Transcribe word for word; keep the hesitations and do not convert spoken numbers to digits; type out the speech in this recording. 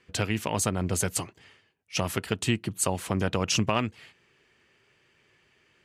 Tarifauseinandersetzung. Scharfe Kritik gibt's auch von der Deutschen Bahn.